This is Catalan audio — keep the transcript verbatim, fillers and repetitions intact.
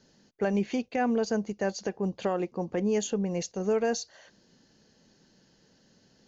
Planifica amb les entitats de control i companyies subministradores